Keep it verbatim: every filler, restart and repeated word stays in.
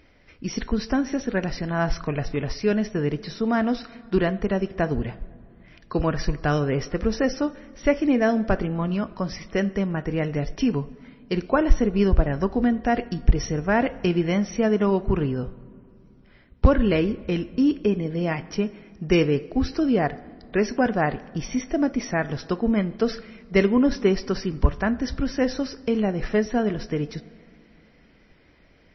y circunstancias relacionadas con las violaciones de derechos humanos durante la dictadura. Como resultado de este proceso, se ha generado un patrimonio consistente en material de archivo, el cual ha servido para documentar y preservar evidencia de lo ocurrido. Por ley, el I N D H debe custodiar, resguardar y sistematizar los documentos de algunos de estos importantes procesos en la defensa de los derechos